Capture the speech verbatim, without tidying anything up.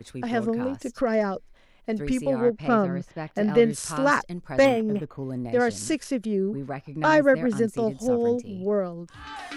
which we I have only to cry out, and people will come and then slap, and bang. The there are six of you. We recognize I represent the whole sovereignty. world.